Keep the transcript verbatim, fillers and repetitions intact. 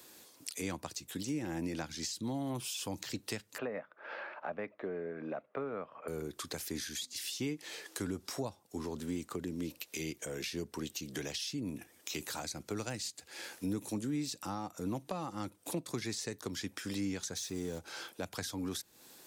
et en particulier à un élargissement sans critères clairs, avec euh, la peur euh, tout à fait justifiée que le poids aujourd'hui économique et euh, géopolitique de la Chine, qui écrase un peu le reste, ne conduise à, euh, non pas un contre G sept comme j'ai pu lire, ça c'est euh, la presse anglo-saxonne,